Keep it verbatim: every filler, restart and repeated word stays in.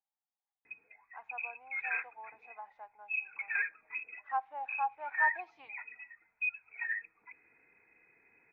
عصبانی میشود و غرش وحشتناکی میکند. خفه خفه خفه شید.